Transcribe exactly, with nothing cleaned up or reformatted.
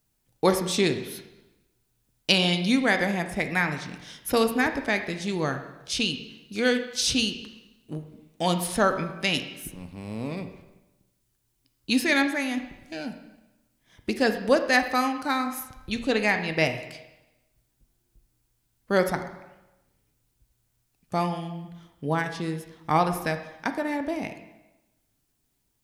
or some shoes. And you rather have technology. So it's not the fact that you are cheap. You're cheap on certain things. Mm-hmm. You see what I'm saying? Yeah. Because what that phone costs, you could have got me a bag. Real talk. Phone, watches, all this stuff. I could have had a bag.